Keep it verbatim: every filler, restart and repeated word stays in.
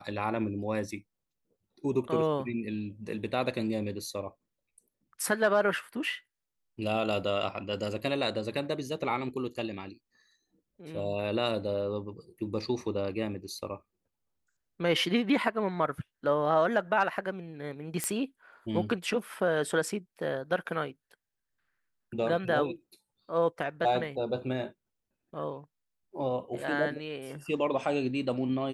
العالم الموازي ودكتور اه. سترين. ال- البتاع ده كان جامد الصراحه. تصدق بقى أنا ما شفتوش. لا لا، ده ده ده اذا كان لا ده اذا كان ده بالذات العالم كله اتكلم عليه. مم. فلا ده ب- بشوفه ده جامد الصراحه. ماشي، دي دي حاجة من مارفل. لو هقول لك بقى على حاجة من من دي سي، امم. ممكن تشوف آه، ثلاثية دارك نايت. دارك جامدة أوي. نايت اه، بتاع بتاعت باتمان. باتمان. اه اه، وفي برضه يعني. في برضه حاجه جديده، مون